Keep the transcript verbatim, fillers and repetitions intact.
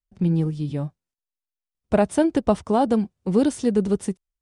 отменил ее. Проценты по вкладам выросли до двадцати